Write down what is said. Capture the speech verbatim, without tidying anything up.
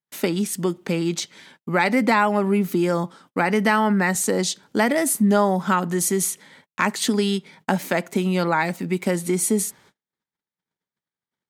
Facebook page. Write it down a review, write it down a message. Let us know how this is actually affecting your life, because this is